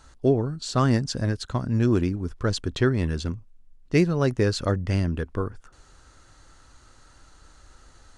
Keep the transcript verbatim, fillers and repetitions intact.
or science and its continuity with Presbyterianism, data like this are damned at birth.